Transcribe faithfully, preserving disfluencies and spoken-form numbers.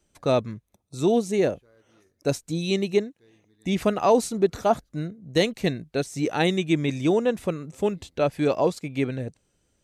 Aufgaben so sehr, dass diejenigen, die von außen betrachten, denken, dass sie einige Millionen von Pfund dafür ausgegeben hätten.